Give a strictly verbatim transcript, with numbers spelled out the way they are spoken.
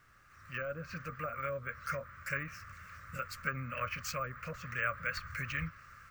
Yeah, this is the black velvet cock, Keith. That's been, I should say, possibly our best pigeon.